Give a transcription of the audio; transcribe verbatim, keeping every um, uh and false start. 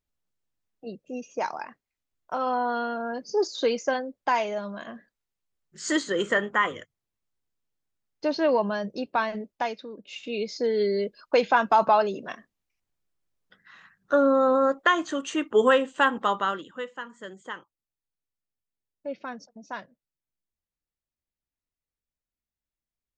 笔记小啊，呃，是随身带的吗？是随身带的。就是我们一般带出去是会放包包里嘛？呃，带出去不会放包包里，会放身上。会放身上。